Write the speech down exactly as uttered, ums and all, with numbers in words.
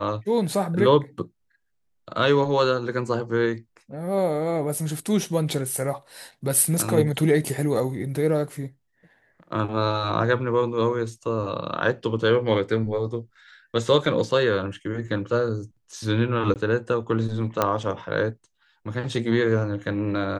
اه شون صح اللي هو بريك. ب... ايوه هو ده اللي كان صاحب بريك. اه اه بس ما شفتوش بانشر الصراحه. بس ناس انا قيمته لي قالت لي حلو قوي، انت ايه رايك فيه؟ انا عجبني برضه قوي يا اسطى. عدته تقريبا مرتين برضه. بس هو كان قصير يعني مش كبير، كان بتاع سيزونين ولا ثلاثة، وكل سيزون بتاع عشر حلقات. ما كانش كبير يعني، كان